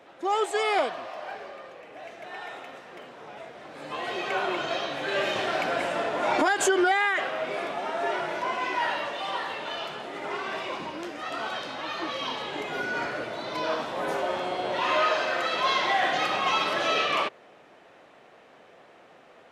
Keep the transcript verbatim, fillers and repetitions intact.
Close in. Punch him, Matt.